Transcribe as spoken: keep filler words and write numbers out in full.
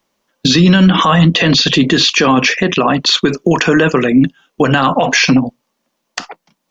Xenon high-intensity discharge headlights with auto-leveling were now optional.